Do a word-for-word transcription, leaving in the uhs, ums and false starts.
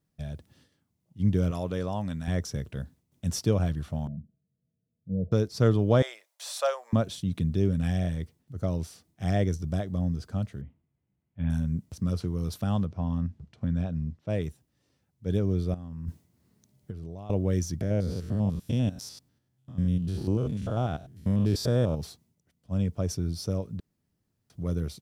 You can do it all day long in the ag sector and still have your farm. But so there's a way, so much you can do in ag, because ag is the backbone of this country. And it's mostly what it was founded upon, between that and faith. But it was, um, there's a lot of ways to go. If you're on the fence, I mean, just look and try it. If you want to do sales, there's plenty of places to sell, whether it's